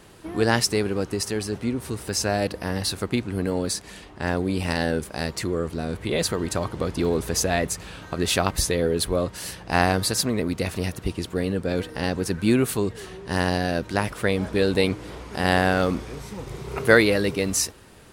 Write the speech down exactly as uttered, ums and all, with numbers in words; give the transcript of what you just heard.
We'll ask David about this. There's a beautiful facade, uh, so for people who know us, uh, we have a tour of Louth P S where we talk about the old facades of the shops there as well. Um, so that's something that we definitely have to pick his brain about. Uh, but it's a beautiful uh, black frame building, um, very elegant.